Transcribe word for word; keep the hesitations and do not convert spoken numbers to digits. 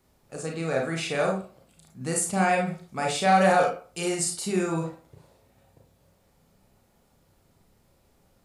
as I do every show. This time, my shout out is to